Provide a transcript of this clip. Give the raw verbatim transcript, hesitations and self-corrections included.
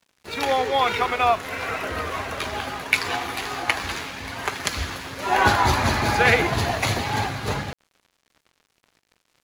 Two on one coming up. Sage.